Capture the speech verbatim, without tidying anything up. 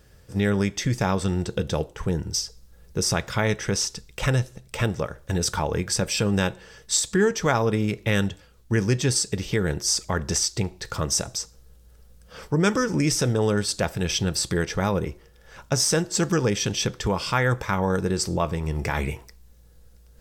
nearly two thousand adult twins. The psychiatrist Kenneth Kendler and his colleagues have shown that spirituality and religious adherence are distinct concepts. Remember Lisa Miller's definition of spirituality: a sense of relationship to a higher power that is loving and guiding.